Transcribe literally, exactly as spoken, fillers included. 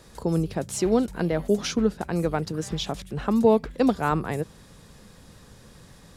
Kommunikation an der Hochschule für angewandte Wissenschaften Hamburg im Rahmen eines